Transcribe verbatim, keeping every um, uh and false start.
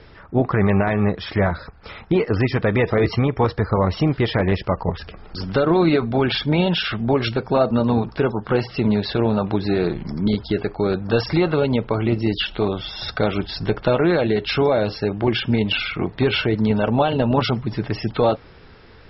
у кримінальний шлях. І зичу тобі, твоїй сім'ї, поспіху во всім, пише Олесь Шпаковський. Здоров'я більш-менш, більш докладно, ну, треба провести, мені все одно буде некие такое дослідження, поглядеть, що скажуть доктори, але відчуваю себе більш-менш перші дні нормально, може бути, ця ситуація